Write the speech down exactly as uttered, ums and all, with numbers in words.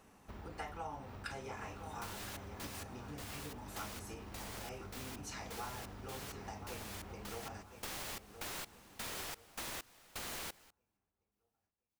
คุณแตกลองขยายความนิดนึงให้ดูหมอฟังสิได้วินิจฉัยว่าโรคที่แตกเป็นเป็นโรคอะไร